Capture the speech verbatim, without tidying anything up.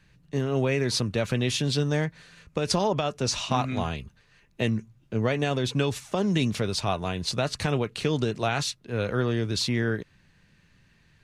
in a way. There's some definitions in there, but it's all about this hotline. Mm-hmm. And right now there's no funding for this hotline. So that's kind of what killed it last uh, earlier this year.